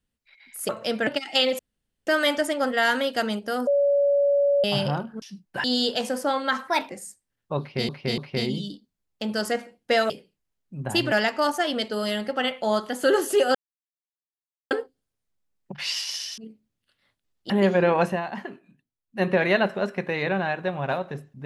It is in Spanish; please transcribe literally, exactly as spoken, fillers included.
Sí, eh, pero es que en ese momento se encontraban medicamentos eh, Ajá. y esos son más fuertes. Ok, Y, ok, y, ok. y entonces, peor. Sí, Dale. pero la cosa y me tuvieron que poner otra solución. Ush. Dale, pero, o Y sea, en teoría las cosas que te debieron haber demorado te,